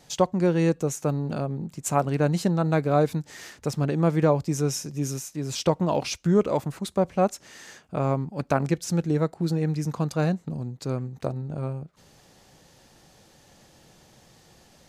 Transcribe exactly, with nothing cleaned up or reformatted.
Stocken gerät, dass dann ähm, die Zahnräder nicht ineinander greifen, dass man immer wieder auch dieses, dieses, dieses Stocken auch spürt auf dem Fußballplatz. Ähm, und dann gibt es mit Leverkusen eben diesen Kontrahenten und ähm, dann äh,